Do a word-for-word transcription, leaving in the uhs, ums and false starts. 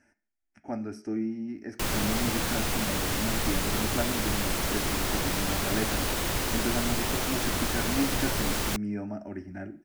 cuando estoy escuchando música como me estoy haciendo planes de mi expresión en la letra. Entonces a mí me gusta mucho escuchar música que no es en mi idioma original,